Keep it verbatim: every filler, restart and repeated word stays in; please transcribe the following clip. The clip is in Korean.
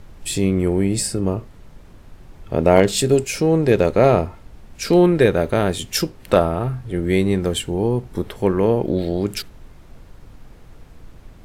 징有意思吗? 아, 날씨도 추운데다가 추운데다가 아주 춥다. 原因的说不透露无